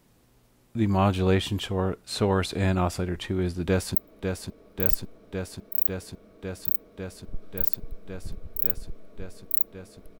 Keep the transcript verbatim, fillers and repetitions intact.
the modulation source, and oscillator two is the destin destin destin destin destin destin destin destin destin destin destin destin